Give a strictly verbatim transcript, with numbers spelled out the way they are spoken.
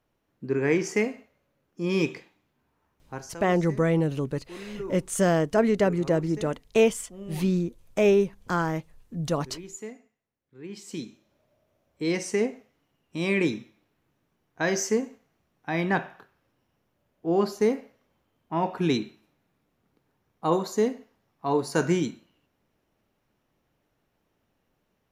दीर्घई से ईख. Expand your brain a little bit. It's uh, w w w dot s v a i dot. ऋषि, ए से एड़ी, ऐ से ऐनक, ओ से औखली, औ से औषधि.